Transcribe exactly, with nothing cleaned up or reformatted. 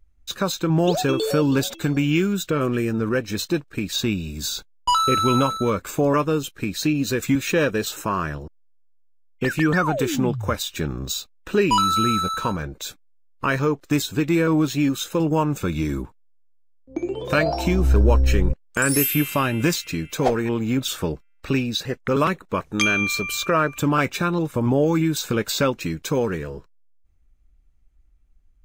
Custom autofill list can be used only in the registered P Cs. It will not work for others' P Cs if you share this file. If you have additional questions, please leave a comment. I hope this video was useful one for you. Thank you for watching, and if you find this tutorial useful, please hit the like button and subscribe to my channel for more useful Excel tutorial.